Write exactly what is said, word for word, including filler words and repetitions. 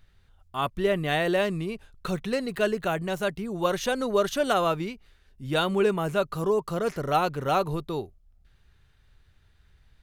आपल्या न्यायालयांनी खटले निकाली काढण्यासाठी वर्षानुवर्षं लावावी, यामुळे माझा खरोखरच राग राग होतो.